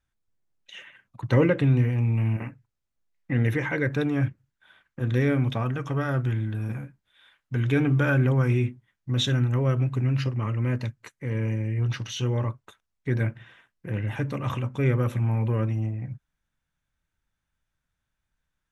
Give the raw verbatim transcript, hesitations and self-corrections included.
كنت أقول لك إن إن إن في حاجة تانية اللي هي متعلقة بقى بال بالجانب بقى اللي هو إيه، مثلا اللي هو ممكن ينشر معلوماتك، آه، ينشر صورك كده. الحتة الأخلاقية بقى في الموضوع دي.